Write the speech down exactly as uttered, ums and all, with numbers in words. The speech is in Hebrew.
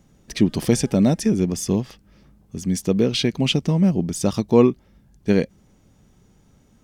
כשהוא תופס את הנאצי הזה בסוף, אז מסתבר שכמו שאתה אומר, הוא בסך הכל, תראה,